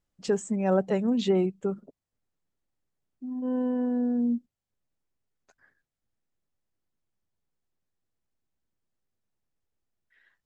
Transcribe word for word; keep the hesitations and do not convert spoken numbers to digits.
Assim, ela tem um jeito. Hum,